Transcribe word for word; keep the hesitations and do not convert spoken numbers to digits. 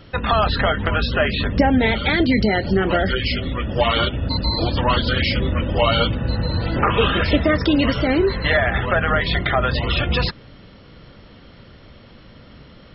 The passcode for the station. Done that, and your dad's number. Authorization required. Authorization required. It's asking you the same? Yeah, Federation colors. He should just...